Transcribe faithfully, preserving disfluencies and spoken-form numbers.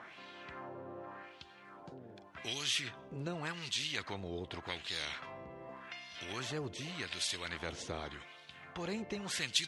Hoje não é um dia como outro qualquer. Hoje é o dia do seu aniversário. Porém, tem um sentido